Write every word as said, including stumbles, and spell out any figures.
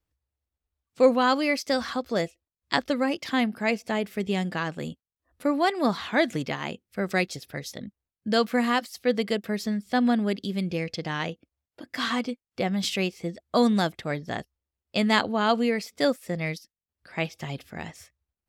For while we are still helpless, at the right time Christ died for the ungodly. For one will hardly die for a righteous person, though perhaps for the good person someone would even dare to die. But God demonstrates his own love towards us, in that while we are still sinners, Christ died for us.